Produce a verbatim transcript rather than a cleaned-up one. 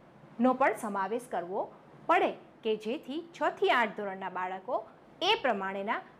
નો પણ સમાવેશ કરવો પડે કે જેથી છ થી આઠ ધોરણના બાળકો એ પ્રમાણેના